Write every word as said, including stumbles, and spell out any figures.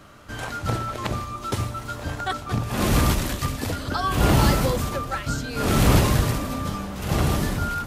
Oh, I will thrash you.